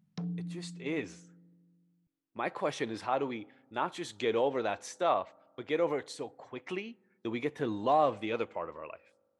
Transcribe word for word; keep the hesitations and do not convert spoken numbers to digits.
It just is. My question is, how do we not just get over that stuff, but get over it so quickly that we get to love the other part of our life?